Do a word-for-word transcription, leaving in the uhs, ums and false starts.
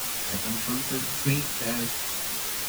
I confronted fate as